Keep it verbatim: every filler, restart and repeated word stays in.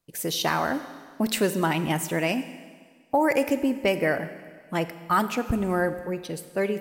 Takes a shower, which was mine yesterday. Or it could be bigger, like entrepreneur reaches thirty